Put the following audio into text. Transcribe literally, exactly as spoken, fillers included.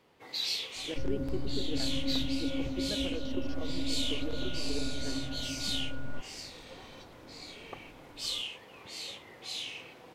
Les veïns típiques grans es confirma per els seus somnis misteriosos i grans anys.